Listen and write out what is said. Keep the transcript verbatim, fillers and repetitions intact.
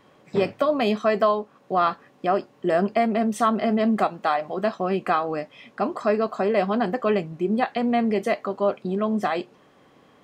亦都未去到話有兩 mm、三 mm 咁大，冇得可以救嘅。咁佢個距離可能得個零點一 mm 嘅啫，嗰個耳窿仔。